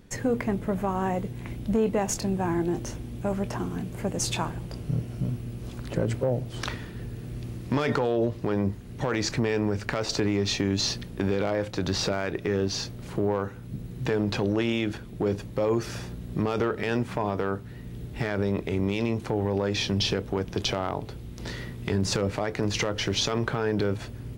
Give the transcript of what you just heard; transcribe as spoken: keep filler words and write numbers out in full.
Who can provide the best environment over time for this child? Mm-hmm. Judge Bowles. My goal when parties come in with custody issues that I have to decide is for them to leave with both mother and father having a meaningful relationship with the child. And so if I can structure some kind of